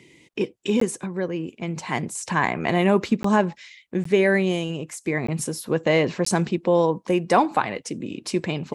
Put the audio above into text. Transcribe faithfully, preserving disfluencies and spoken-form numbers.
it is a really intense time. And I know people have varying experiences with it. For some people, they don't find it to be too painful.